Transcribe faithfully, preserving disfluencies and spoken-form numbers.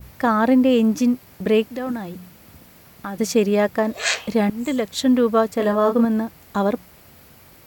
കാറിൻ്റെ engine break down ആയി. അത് ശരിയാക്കാൻ രണ്ട് ലക്ഷം രൂപ ചെലവാകുമെന്ന് അവർ